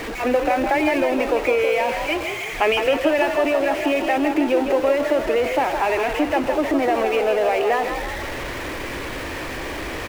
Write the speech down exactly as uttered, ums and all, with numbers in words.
Cuando canta ella es lo único que hace. A mí el resto de la coreografía y tal me pilló un poco de sorpresa. Además que tampoco se me da muy bien lo de bailar.